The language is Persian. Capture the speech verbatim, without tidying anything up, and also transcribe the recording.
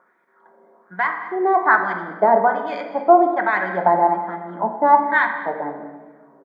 وقتی نتوانید درباره اتفاقی که برای بدنتان می‌افتد حرف بزنید.